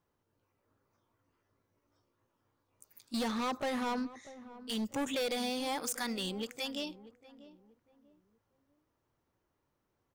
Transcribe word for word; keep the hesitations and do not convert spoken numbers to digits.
यहाँ पर हम इनपुट ले रहे हैं, उसका नेम लिख देंगे।